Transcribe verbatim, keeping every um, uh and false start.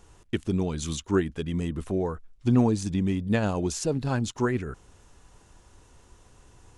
If the noise was great that he made before, the noise that he made now was seven times greater.